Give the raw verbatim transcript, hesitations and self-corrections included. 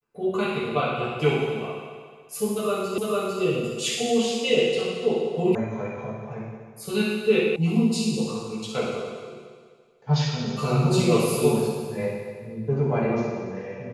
こう書いてればやっておくとか、そんな感じで、そんな感じで、まず思考して、ちゃんとゴール。はいはいはいはい。それって、日本人の感覚に近いかなっていう。確かに。感じがすごいですよね。似たとこありますもんね。